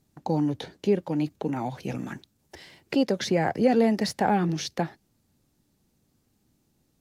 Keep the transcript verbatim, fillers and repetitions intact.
koonnut Kirkon ikkunaohjelman. Kiitoksia jälleen tästä aamusta.